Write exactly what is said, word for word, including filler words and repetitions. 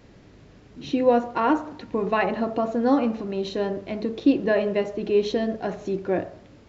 she was asked to provide her personal information and to keep the investigation a secret